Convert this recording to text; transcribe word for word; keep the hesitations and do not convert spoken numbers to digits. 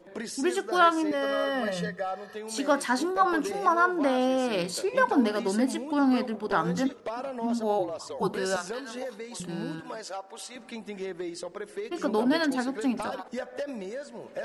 우리 집 고양이는 지가 자신감은 충만한데 실력은 내가 너네 집 고양이 애들보다 안 되는 거 같거든. 그러니까 너네는 자격증 있잖아.